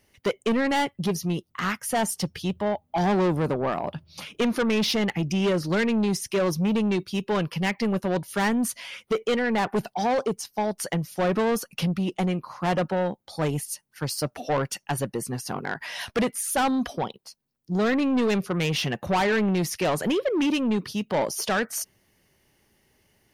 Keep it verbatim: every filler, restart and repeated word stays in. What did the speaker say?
The internet gives me access to people all over the world. Information, ideas, learning new skills, meeting new people, and connecting with old friends. The internet, with all its faults and foibles, can be an incredible place for support as a business owner. But at some point, learning new information, acquiring new skills, and even meeting new people starts